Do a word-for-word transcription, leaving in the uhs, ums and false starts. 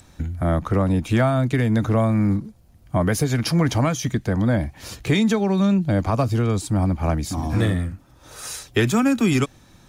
음. 어, 그런 이 뒤안길에 있는 그런 어, 메시지를 충분히 전할 수 있기 때문에 개인적으로는 네, 받아들여졌으면 하는 바람이 있습니다. 아, 네. 예전에도 이런